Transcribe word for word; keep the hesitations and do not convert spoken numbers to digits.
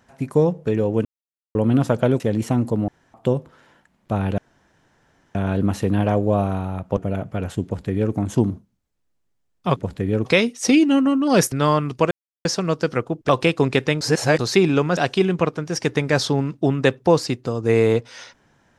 pero bueno, por lo menos acá lo realizan como apto para almacenar agua para, para su posterior consumo. Okay. Posterior. Ok, sí, no, no, no, es, no, por eso no te preocupes. Ok, con que tengas eso, sí, lo más, aquí lo importante es que tengas un, un depósito de